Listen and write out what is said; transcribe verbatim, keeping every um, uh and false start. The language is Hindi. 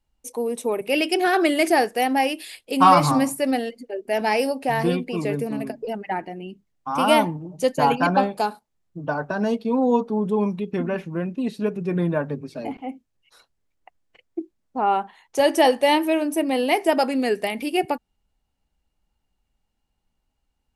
स्कूल छोड़ के, लेकिन हाँ मिलने चलते हैं भाई। हाँ इंग्लिश मिस हाँ, से मिलने चलते हैं भाई, वो क्या ही बिल्कुल टीचर थी, उन्होंने बिल्कुल। कभी हमें डांटा नहीं। ठीक हाँ, है, चल डाटा चलेंगे नहीं, पक्का। डाटा नहीं क्यों, वो तू जो उनकी फेवरेट स्टूडेंट थी इसलिए तुझे नहीं डांटे थे शायद। हाँ, चल चलते हैं फिर उनसे मिलने, जब अभी मिलते हैं, ठीक है।